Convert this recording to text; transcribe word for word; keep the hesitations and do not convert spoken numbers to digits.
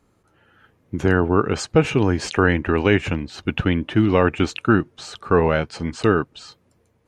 There were especially strained relations between two largest groups, Croats and Serbs.